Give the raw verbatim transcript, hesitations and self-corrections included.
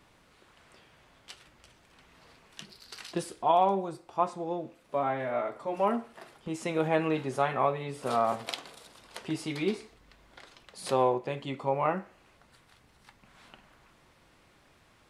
This all was possible by uh, Komar. He single-handedly designed all these uh, P C Bs. So thank you, Komar.